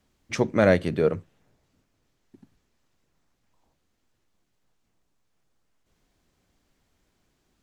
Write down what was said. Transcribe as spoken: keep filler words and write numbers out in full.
Çok merak ediyorum.